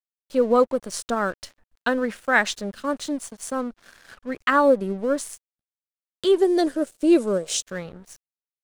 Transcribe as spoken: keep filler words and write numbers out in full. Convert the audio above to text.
He awoke with a start, unrefreshed and conscious of some reality worse even than her feverish dreams.